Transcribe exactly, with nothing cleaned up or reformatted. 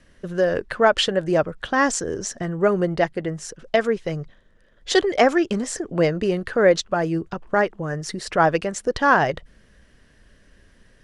of the corruption of the upper classes and Roman decadence of everything, shouldn't every innocent whim be encouraged by you upright ones who strive against the tide?